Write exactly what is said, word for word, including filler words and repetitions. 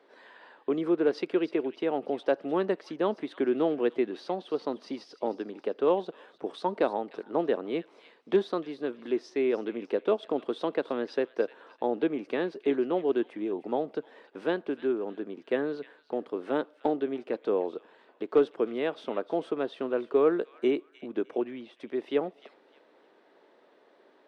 Au niveau de la sécurité routière, on constate moins d'accidents puisque le nombre était de cent soixante-six en deux mille quatorze pour cent quarante l'an dernier, deux cent dix-neuf blessés en deux mille quatorze contre cent quatre-vingt-sept en deux mille quinze et le nombre de tués augmente, vingt-deux en deux mille quinze contre vingt en deux mille quatorze. Les causes premières sont la consommation d'alcool et ou de produits stupéfiants,